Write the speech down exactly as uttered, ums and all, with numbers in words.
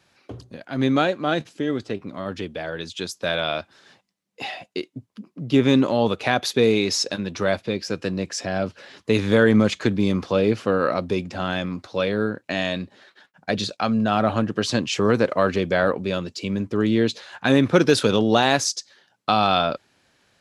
Yeah, I mean, my my fear with taking R J Barrett is just that, uh, it, given all the cap space and the draft picks that the Knicks have, they very much could be in play for a big time player. And I just, I'm not one hundred percent sure that R J Barrett will be on the team in three years. I mean, put it this way, the last uh,